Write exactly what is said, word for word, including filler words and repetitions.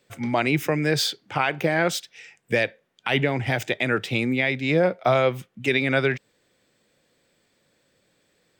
money from this podcast that I don't have to entertain the idea of getting another